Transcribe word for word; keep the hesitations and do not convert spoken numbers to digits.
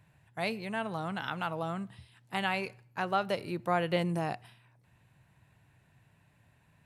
right? You're not alone. I'm not alone. And I, I love that you brought it in that